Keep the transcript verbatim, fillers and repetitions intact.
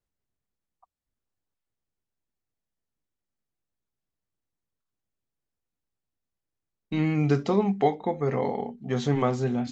Mm, de todo un poco, pero yo soy más de las